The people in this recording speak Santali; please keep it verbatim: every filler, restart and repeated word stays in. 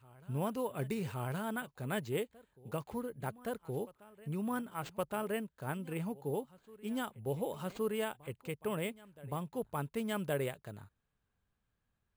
ᱱᱚᱶᱟ ᱫᱚ ᱟᱹᱰᱤ ᱦᱟᱦᱟᱲᱟ ᱟᱱᱟᱜ ᱠᱟᱱᱟ ᱡᱮ ᱜᱟᱹᱠᱷᱩᱲ ᱰᱟᱠᱛᱟᱨ ᱠᱚ ᱧᱩᱢᱟᱱ ᱦᱟᱥᱯᱟᱛᱟᱞ ᱨᱮᱱ ᱠᱟᱱ ᱨᱮᱦᱚᱸ ᱠᱚ ᱤᱧᱟᱹᱜ ᱵᱚᱦᱚᱜ ᱦᱟᱹᱥᱩ ᱨᱮᱭᱟᱜ ᱮᱴᱠᱮᱴᱚᱬᱮ ᱵᱟᱝᱠᱚ ᱯᱟᱱᱛᱮ ᱧᱟᱢ ᱫᱟᱲᱮᱭᱟᱜ ᱠᱟᱱᱟ ᱾